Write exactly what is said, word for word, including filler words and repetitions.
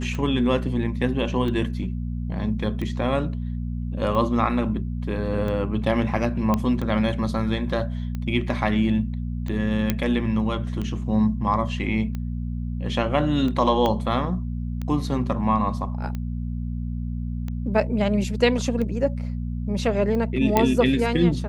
الشغل دلوقتي في الامتياز بقى شغل ديرتي. يعني انت بتشتغل آه، غصب عنك بت آه، بتعمل حاجات المفروض انت متعملهاش، مثلا زي انت تجيب تحاليل، تكلم النواب تشوفهم، معرفش ايه، شغال طلبات، فاهم؟ كول سنتر بمعنى صح. آه، ب... يعني مش بتعمل شغل بإيدك، مشغلينك موظف يعني عشان